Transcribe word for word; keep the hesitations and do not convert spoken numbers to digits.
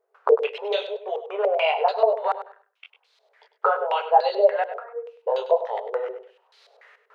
ก็ไปเที่ยวญี่ปุ่นนี่แหละแล้วก็ว่าก็นอนกันเล่นๆแล้วเออก็ของเลย